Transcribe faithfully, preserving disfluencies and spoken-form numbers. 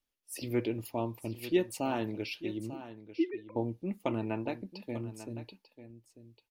Sie wird in Form von vier Zahlen geschrieben, die mit Punkten voneinander getrennt sind.